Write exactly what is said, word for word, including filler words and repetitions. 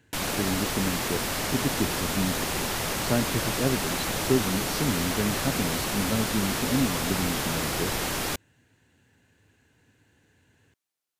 during the dementia with the gift of music. Scientific evidence has proven that singing brings happiness and well-being to anyone living with dementia.